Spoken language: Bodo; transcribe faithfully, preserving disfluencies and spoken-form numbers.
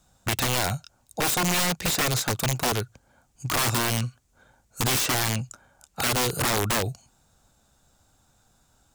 बिथाङा असमिया फिसार सावथुनफोर ग्रहण, रिशां आरो राउडआव